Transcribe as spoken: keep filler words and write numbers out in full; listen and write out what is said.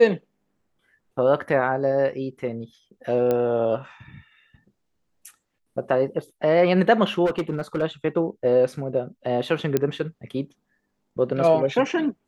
تاني. اتفرجت على ايه تاني؟ آه... اتفرجت على آه يعني ده مشهور اكيد الناس كلها شافته، آه اسمه إيه ده؟ آه شاوشنج ريديمشن اكيد برضه الناس اه كلها شافته. شوشنج